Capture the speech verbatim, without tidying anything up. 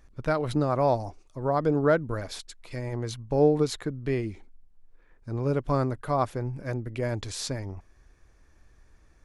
But that was not all. A robin redbreast came as bold as could be, and lit upon the coffin and began to sing.